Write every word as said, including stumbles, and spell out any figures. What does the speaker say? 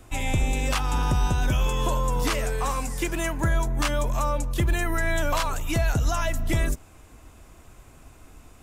Yeah, I'm keeping it real, real. I'm keeping it real. Uh, yeah, life gets